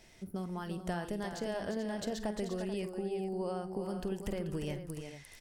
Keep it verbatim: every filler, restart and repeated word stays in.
normalitate, în, acea, în aceeași categorie cu uh, cuvântul trebuie.